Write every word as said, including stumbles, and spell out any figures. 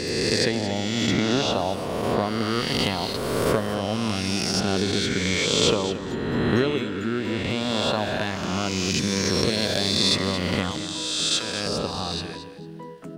saving yourself from your account, from your own money, and that is so really you're, you're paying yourself back money, which means you're putting it back into your own account.